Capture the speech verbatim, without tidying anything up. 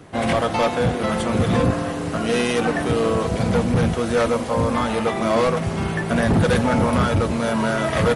मुबारक बात है बच्चों के लिए। हम यही ये लोग के अंदर में एंथुजियाज्म होना, ये लोग में और एनकरेजमेंट होना, ये लोग में